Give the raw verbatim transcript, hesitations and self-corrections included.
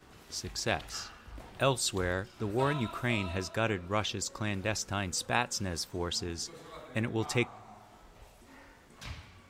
Success. Elsewhere, the war in Ukraine has gutted Russia's clandestine Spetsnaz forces, and it will take